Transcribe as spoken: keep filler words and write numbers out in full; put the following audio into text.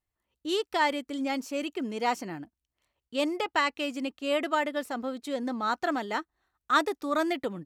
ഈ കാര്യത്തിൽ ഞാൻ ശരിക്കും നിരാശനാണ്. എൻറെ പാക്കേജിന് കേടുപാടുകൾ സംഭവിച്ചു എന്ന് മാത്രമല്ല, അത് തുറന്നിട്ടുമുണ്ട്!